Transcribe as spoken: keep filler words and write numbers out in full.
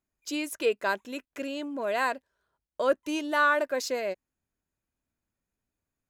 चीजकेकांतली cream म्हळ्यार अति लाड कशे.